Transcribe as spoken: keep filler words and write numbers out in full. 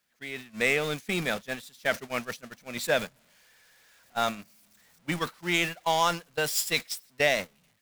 created male and female, Genesis chapter one, verse number twenty-seven. Um, we were created on the sixth day.